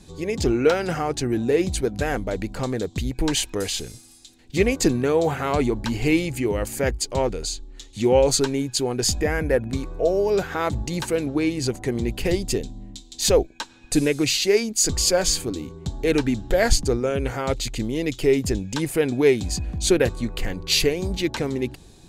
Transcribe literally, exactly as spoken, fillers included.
You need to learn how to relate with them by becoming a people's person. You need to know how your behavior affects others. You also need to understand that we all have different ways of communicating. So, to negotiate successfully, it'll be best to learn how to communicate in different ways so that you can change your communication.